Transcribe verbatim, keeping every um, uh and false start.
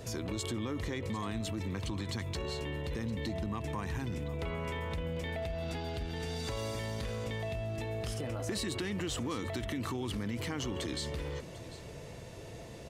The method was to locate mines with metal detectors, then dig them up by hand. This is dangerous work that can cause many casualties.